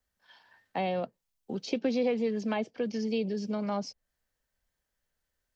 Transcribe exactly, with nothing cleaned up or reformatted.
É, o tipo de resíduos mais produzidos no nosso